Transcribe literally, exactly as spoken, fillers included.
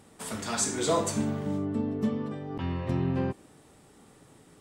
Fantastic result.